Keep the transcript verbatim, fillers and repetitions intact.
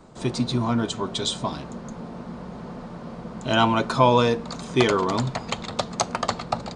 fifty-two hundreds work just fine. And I'm going to call it theater room.